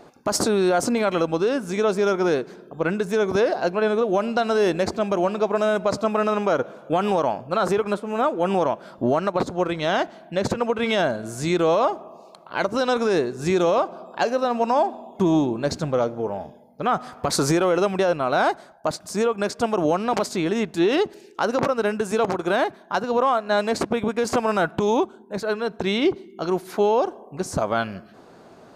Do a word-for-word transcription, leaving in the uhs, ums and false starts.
First ascending order எழுதும்போது zero zero இருக்குது, அப்போ ரெண்டு ஜீரோ இருக்குது, அதுக்கு முன்னாடி இருக்குது ஒன் தானது நெக்ஸ்ட் நம்பர், ஒன்றுக்கு அப்புறம் என்ன ஃபஸ்ட் நம்பர் என்ன நம்பர் ஒன் வரும், தானே ஜீரோக்கு நெக்ஸ்ட் நம்பர்னா ஒன் வரும், ஒன்னை ஃபஸ்ட்டு போடுறீங்க, நெக்ஸ்ட் என்ன போடுறீங்க ஜீரோ, அடுத்தது என்ன இருக்குது ஜீரோ, அதுக்கு என்ன பண்ணணும் டூ நெக்ஸ்ட் நம்பர் அதுக்கு போடும், ஏன்னா ஃபஸ்ட்டு ஜீரோ எழுத முடியாதனால ஃபஸ்ட் ஜீரோக்கு நெக்ஸ்ட் நம்பர் ஒன்னை ஃபஸ்ட்டு எழுதிட்டு அதுக்கப்புறம் அந்த ரெண்டு ஜீரோ போட்டுக்கிறேன், அதுக்கப்புறம் நெக்ஸ்ட் நெக்ஸ்ட் நம்பர் என்ன டூ, நெக்ஸ்ட் த்ரீ, அதுக்கு ஃபோர், இங்கே செவன்.